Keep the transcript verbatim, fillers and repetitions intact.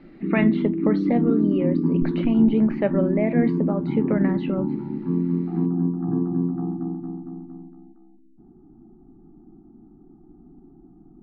friendship for several years, exchanging several letters about supernatural.